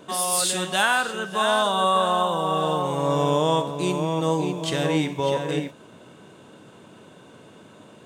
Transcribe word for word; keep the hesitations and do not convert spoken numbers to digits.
شو در باب این نوکری با